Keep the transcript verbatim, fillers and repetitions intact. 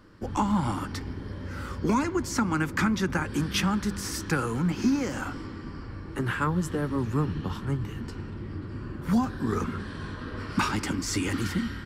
Odd. Why would someone have conjured that enchanted stone here? And how is there a room behind it? What room? I don't see anything.